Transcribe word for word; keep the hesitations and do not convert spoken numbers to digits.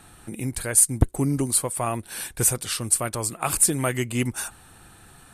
Interessenbekundungsverfahren. Das hat es schon zweitausendachtzehn mal gegeben.